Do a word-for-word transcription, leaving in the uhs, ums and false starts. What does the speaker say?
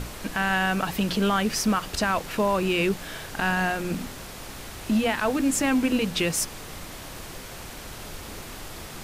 Um, I think your life's mapped out for you. Um, yeah, I wouldn't say I'm religious,